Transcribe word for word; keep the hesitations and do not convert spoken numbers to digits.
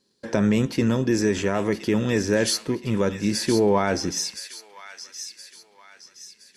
Certamente não desejava que um exército invadisse o oásis.